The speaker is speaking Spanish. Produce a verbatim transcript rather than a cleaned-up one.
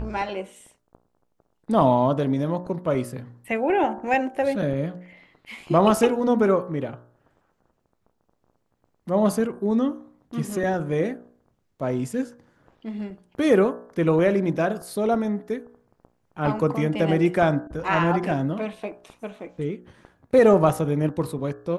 Males. No, terminemos con países. ¿Seguro? Bueno, está Sí. bien. Vamos a hacer uno, pero mira, vamos a hacer uno que Ujú, sea de países, ujú. pero te lo voy a limitar solamente A al un continente continente. american- Ah, ok, americano, perfecto, perfecto. ¿sí? Pero vas a tener, por supuesto,